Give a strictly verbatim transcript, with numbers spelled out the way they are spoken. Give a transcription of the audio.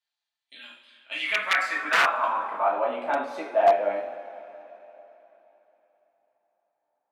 You know, and you can practice it without harmonica, by the way. You can sit there going,